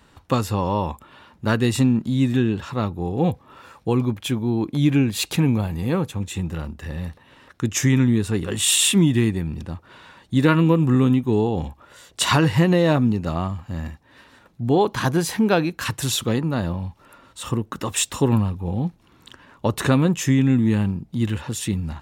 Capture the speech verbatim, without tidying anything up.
바빠서 나 대신 일을 하라고 월급 주고 일을 시키는 거 아니에요? 정치인들한테. 그 주인을 위해서 열심히 일해야 됩니다. 일하는 건 물론이고 잘 해내야 합니다. 예. 뭐 다들 생각이 같을 수가 있나요? 서로 끝없이 토론하고 어떻게 하면 주인을 위한 일을 할 수 있나.